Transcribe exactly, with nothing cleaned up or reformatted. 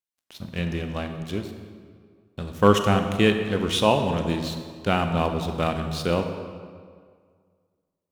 some Indian languages. And the first time Kit ever saw one of these dime novels about himself,